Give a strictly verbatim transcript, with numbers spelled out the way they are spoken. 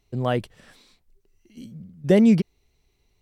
And like, then you get